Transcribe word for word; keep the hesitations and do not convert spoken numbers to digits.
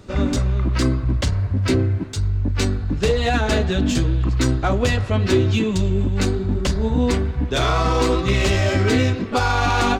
They hide the truth away from the youth. Down here in Babylon.